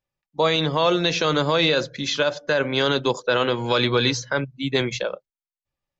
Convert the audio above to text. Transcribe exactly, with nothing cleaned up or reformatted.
با این حال نشانه‌هایی از پیشرفت در میان دختران والیبالیست هم دیده می‌شود.